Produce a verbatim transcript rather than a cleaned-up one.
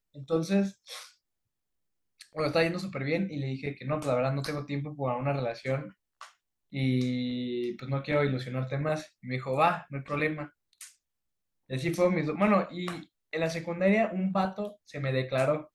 Entonces, bueno, estaba yendo súper bien y le dije que no, pues la verdad no tengo tiempo para una relación y pues no quiero ilusionarte más. Y me dijo, va, no hay problema. Y así fue mis... do- Bueno, y en la secundaria un vato se me declaró.